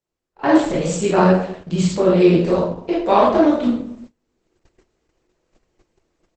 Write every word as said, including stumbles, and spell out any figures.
al Festival di Spoleto e portano tutti